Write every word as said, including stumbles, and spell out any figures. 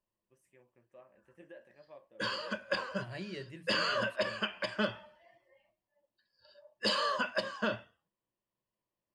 بص كده ممكن تقع، انت تبدا تخاف اكتر. هي دي الفكره.